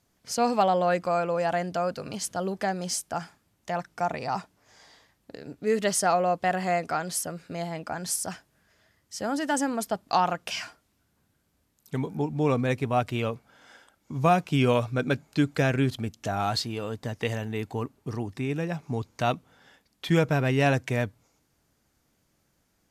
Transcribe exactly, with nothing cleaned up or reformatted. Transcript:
sohvalla loikoilua ja rentoutumista, lukemista, telkkaria, yhdessäoloa perheen kanssa, miehen kanssa. Se on sitä semmoista arkea. No, m- mulla on melkein vakio. vakio. Mä, mä tykkään rytmittää asioita ja tehdä niinku rutiineja, mutta työpäivän jälkeen